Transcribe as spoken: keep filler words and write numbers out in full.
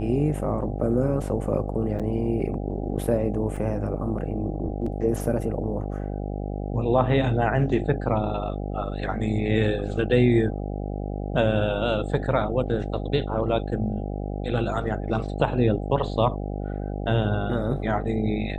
فربما سوف أكون يعني أساعده في هذا الأمر إن تيسرت الأمور. والله أنا عندي فكرة، آه، يعني لدي آه، فكرة أود تطبيقها، ولكن إلى الآن يعني لم تتح لي الفرصة. آه، نعم. يعني